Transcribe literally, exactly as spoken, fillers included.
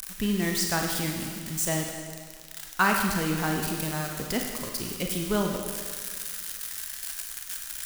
A bee nurse got a hearing and said, I can tell you how you can get out of the difficulty if you will look.